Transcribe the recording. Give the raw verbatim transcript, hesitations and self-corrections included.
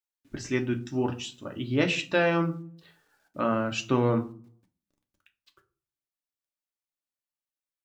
преследует творчество. И я считаю, что